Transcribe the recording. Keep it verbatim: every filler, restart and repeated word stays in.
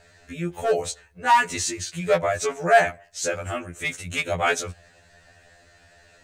C P U cores, ninety-six gigabytes of RAM, seven hundred fifty gigabytes of